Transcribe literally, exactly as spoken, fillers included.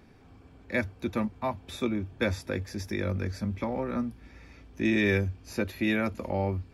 ett av de absolut bästa existerande exemplaren. Det är certifierat av